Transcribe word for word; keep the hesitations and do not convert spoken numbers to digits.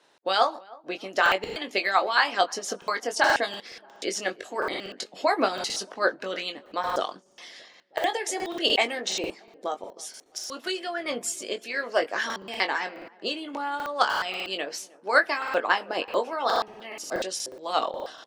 Well, we can dive in and figure out why. Help to support testosterone is an important hormone to support building muscle. Another example would be energy levels. So if we go in and, if you're like, oh man, I'm eating well, I, you know, work out, but I, my overall energies are just low.